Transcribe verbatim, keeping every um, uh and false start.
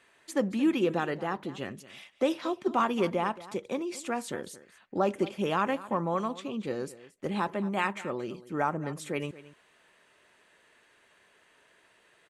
the beauty about adaptogens. They help the body adapt to any stressors, like the chaotic hormonal changes that happen naturally throughout a menstruating